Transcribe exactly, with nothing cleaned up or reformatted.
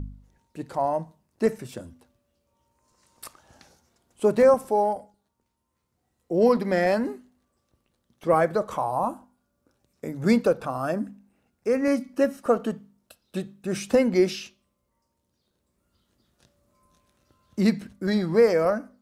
become deficient. So therefore, old man drive the car in winter time. It is difficult to distinguish if we wear